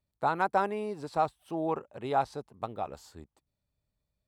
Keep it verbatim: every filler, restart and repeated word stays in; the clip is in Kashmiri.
تانا تانی زٕساس ژور رِیاست بنگالس سۭتۍ۔